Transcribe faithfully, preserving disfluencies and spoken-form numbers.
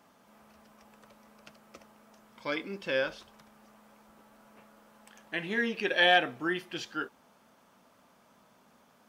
Clayton Test. And here you could add a brief description.